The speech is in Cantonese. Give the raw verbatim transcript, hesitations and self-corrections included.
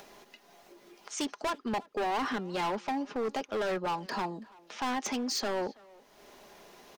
接骨木果含有豐富的類黃酮、花青素